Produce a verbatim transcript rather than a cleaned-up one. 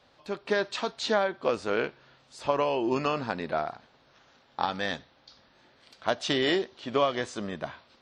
어떻게 처치할 것을 서로 의논하니라. 아멘. 같이 기도하겠습니다.